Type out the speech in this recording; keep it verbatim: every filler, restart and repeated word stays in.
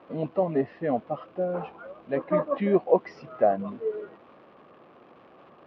ont en effet en partage la culture occitane.